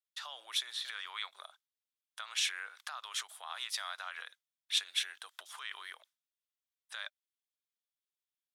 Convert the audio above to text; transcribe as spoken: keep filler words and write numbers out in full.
悄无声息地游泳了。当时大多数华裔加拿大人甚至都不会游泳。在